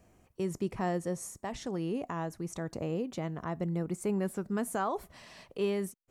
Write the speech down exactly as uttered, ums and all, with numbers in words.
is because, especially as we start to age, and I've been noticing this with myself, is